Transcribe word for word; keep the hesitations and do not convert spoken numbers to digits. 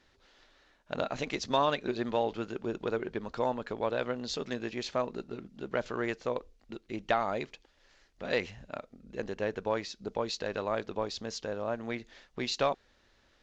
And I think it's Marnik that was involved with, it, with whether it be McCormack or whatever, and suddenly they just felt that the, the referee had thought that he dived. But hey, at the end of the day, the boys the boys stayed alive, the boy Smith stayed alive, and we we stopped.